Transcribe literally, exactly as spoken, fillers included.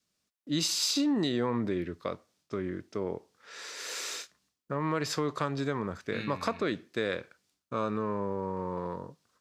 一心に読んでいるかというとあんまりそういう感じでもなくて、まあ、かといってあの